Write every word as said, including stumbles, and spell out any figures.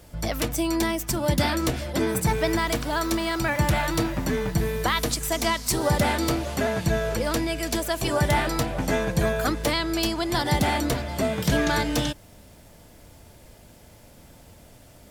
Everything nice to a them. When I'm stepping out the club, me I murder them. Bad chicks, I got two of them. Real niggas, just a few of them. Don't compare me with none of them. Keep my knees.